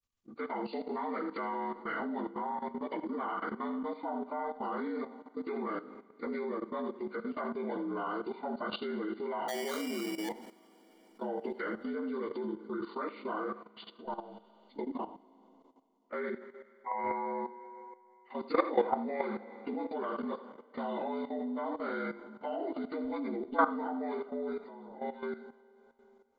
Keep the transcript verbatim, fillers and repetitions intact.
cái tần số của nó làm cho não mình nó nó tỉnh lại, nó nó không có phải, nói chung là giống như là đó là tôi cảnh tâm tôi mình lại, tôi không phải suy nghĩ tôi lo âu quá nhiều nữa, còn tôi cảm thấy giống như là tôi được refresh lại. Wow, đúng thật. Ê, uh, thôi chết rồi ông ơi, tôi có coi lại tin là trời ơi hôm đó là toán thì chung có nhiều ngữ văn của ông ơi, thôi trời ơi.